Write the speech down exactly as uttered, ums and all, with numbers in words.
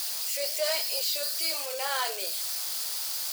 mfite inshuti munani